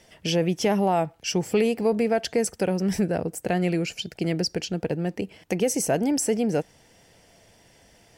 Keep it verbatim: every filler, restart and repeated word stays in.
že vyťahla šuflík v obývačke, z ktorého sme teda odstránili už všetky nebezpečné predmety. Tak ja si sadnem, sedím za...